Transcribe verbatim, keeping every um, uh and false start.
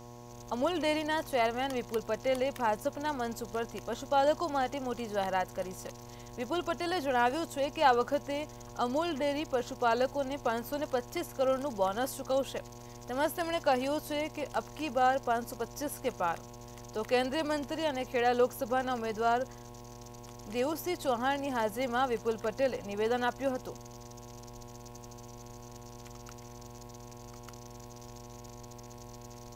અમૂલ ડેરીના ચેરમેન વિપુલ પટેલે ભાજપના મંચ ઉપરથી પશુપાલકો માટે મોટી જાહેરાત કરી છે। વિપુલ પટેલે જણાવ્યું છે કે આ વખતે અમૂલ ડેરી પશુપાલકોને પાંચસો ને પચીસ કરોડનું બોનસ ચૂકવશે। તેમજ તેમણે કહ્યું છે કે અબકી બાર પાંચસો પચીસ કે પાર। તો કેન્દ્રીય મંત્રી અને ખેડા લોકસભાના ઉમેદવાર દેવુસિંહ ચૌહાણની હાજરીમાં વિપુલ પટેલે નિવેદન આપ્યું હતું।